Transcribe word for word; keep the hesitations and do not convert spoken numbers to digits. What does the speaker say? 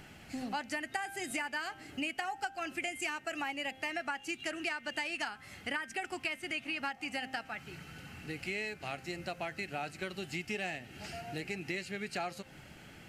और जनता से ज्यादा नेताओं का कॉन्फिडेंस यहाँ पर मायने रखता है। मैं बातचीत करूंगी, आप बताइएगा राजगढ़ को कैसे देख रही है भारतीय जनता पार्टी? देखिए, भारतीय जनता पार्टी राजगढ़ तो जीत ही रहे हैं, लेकिन देश में भी चार सौ